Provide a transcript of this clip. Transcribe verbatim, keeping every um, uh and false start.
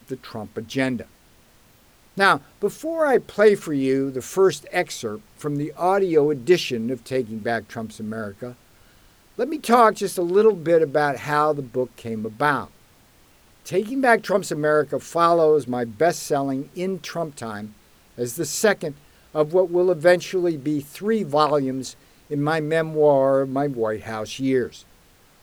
the Trump agenda. Now, before I play for you the first excerpt from the audio edition of Taking Back Trump's America, let me talk just a little bit about how the book came about. Taking Back Trump's America follows my best-selling In Trump Time as the second of what will eventually be three volumes in my memoir of my White House years.